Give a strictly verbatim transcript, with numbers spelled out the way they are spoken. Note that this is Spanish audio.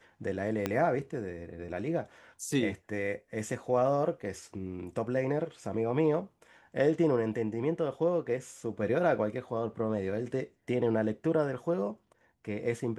de la L L A, ¿viste? De, de la liga. Sí, Este, ese jugador, que es un top laner, es amigo mío, él tiene un entendimiento del juego que es superior a cualquier jugador promedio. Él te- tiene una lectura del juego que es